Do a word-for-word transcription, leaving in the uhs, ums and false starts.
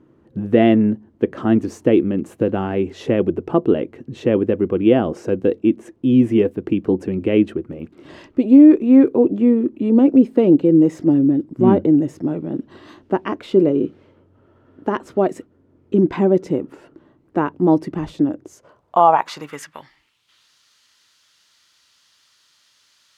then the kinds of statements that I share with the public, share with everybody else, so that it's easier for people to engage with me. But you you you you make me think in this moment, right mm. in this moment, that actually that's why it's imperative that multi-passionates are actually visible.